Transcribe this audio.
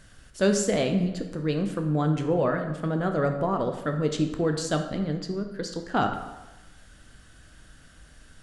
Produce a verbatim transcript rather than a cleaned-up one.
So saying, he took the ring from one drawer, and from another a bottle from which he poured something into a crystal cup.